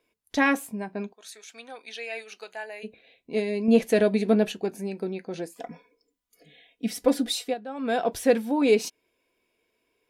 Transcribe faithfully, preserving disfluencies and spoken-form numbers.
czas na ten kurs już minął i że ja już go dalej nie chcę robić, bo na przykład z niego nie korzystam. I w sposób świadomy obserwuję